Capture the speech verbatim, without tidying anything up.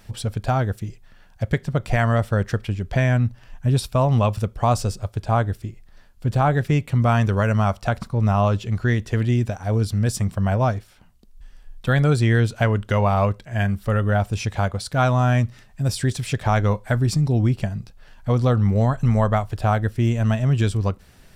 of photography. I picked up a camera for a trip to Japan. I just fell in love with the process of photography. Photography combined the right amount of technical knowledge and creativity that I was missing from my life. During those years, I would go out and photograph the Chicago skyline and the streets of Chicago every single weekend. I would learn more and more about photography, and my images would look